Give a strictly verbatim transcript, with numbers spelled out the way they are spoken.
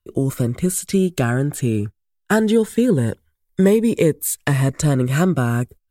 authenticity guarantee. And you'll feel it. Maybe it's a head-turning handbag,